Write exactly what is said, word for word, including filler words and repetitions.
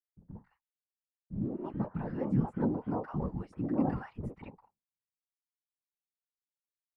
Мимо проходил знакомый колхозник и говорит старику: